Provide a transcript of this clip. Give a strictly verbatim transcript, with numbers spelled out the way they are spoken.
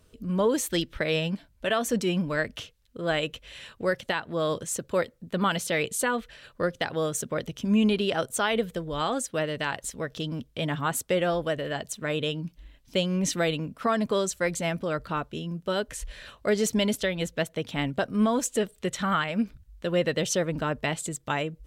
mostly praying, but also doing work, like work that will support the monastery itself, work that will support the community outside of the walls, whether that's working in a hospital, whether that's writing things, writing chronicles, for example, or copying books, or just ministering as best they can. But most of the time, the way that they're serving God best is by